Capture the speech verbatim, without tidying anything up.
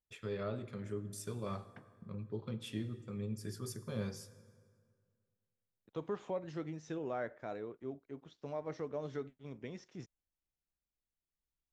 Royale, que é um jogo de celular. É um pouco antigo também, não sei se você conhece. Eu tô por fora de joguinho de celular, cara. Eu, eu, eu costumava jogar uns joguinhos bem esquisitos.